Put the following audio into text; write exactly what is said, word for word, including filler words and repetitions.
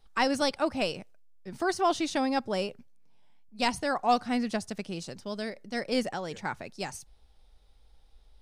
I was like, okay, first of all, she's showing up late. Yes, there are all kinds of justifications. Well, there there is L A traffic. Yes.